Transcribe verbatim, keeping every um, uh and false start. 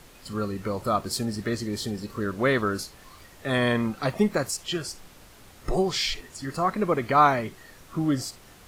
it's really built up as soon as he basically as soon as he cleared waivers, and I think that's just bullshit. You're talking about a guy who is